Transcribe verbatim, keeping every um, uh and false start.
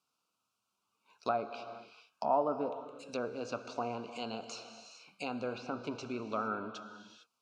Like, all of it, there is a plan in it, and there's something to be learned